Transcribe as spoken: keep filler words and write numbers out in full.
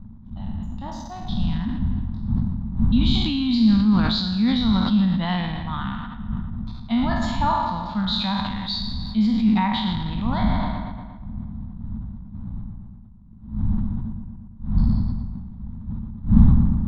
as best I can. You should be using a ruler so yours will look even better than mine. And what's helpful for instructors is if you actually label it.